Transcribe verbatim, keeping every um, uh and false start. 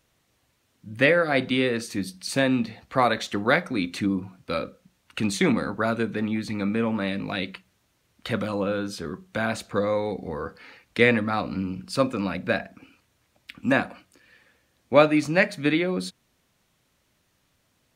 Their idea is to send products directly to the consumer rather than using a middleman like Cabela's or Bass Pro or Gander Mountain, something like that. Now, while these next videos